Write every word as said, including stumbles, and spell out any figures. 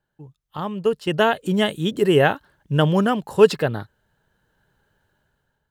ᱟᱢ ᱫᱚ ᱪᱮᱫᱟᱜ ᱤᱧᱟᱹᱜ ᱤᱡᱽ ᱨᱮᱭᱟᱜ ᱱᱚᱢᱩᱱᱟᱢ ᱠᱷᱚᱡ ᱠᱟᱱᱟ ?